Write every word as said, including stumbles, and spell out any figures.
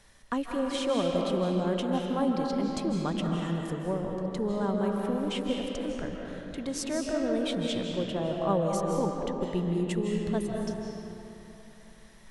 I feel sure that you are large enough minded and too much a man of the world to allow my foolish fit of temper to disturb a relationship which I have always hoped would be mutually pleasant.